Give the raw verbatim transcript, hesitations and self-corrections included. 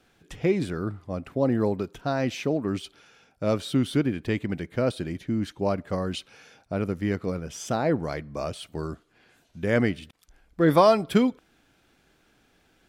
taser on twenty-year-old Ty Shoulders of Sioux City to take him into custody. Two squad cars, another vehicle, and a Cyride bus were damaged. Brevon Took